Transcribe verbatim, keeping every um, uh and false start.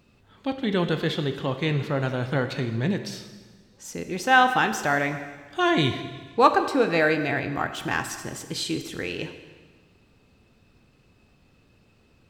But we don't officially clock in for another thirteen minutes. Suit yourself, I'm starting. Hi. Welcome to A Very Merry March Maskedness, Issue three.